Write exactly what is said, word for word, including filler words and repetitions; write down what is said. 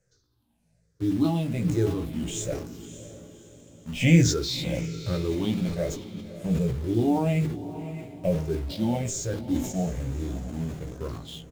Be willing to give of yourself. Jesus said on the way to the cross, for the glory of the joy set before him, he endured the cross.